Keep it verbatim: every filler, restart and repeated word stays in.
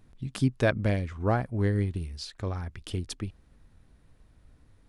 You keep that badge right where it is, Calliope Catesby.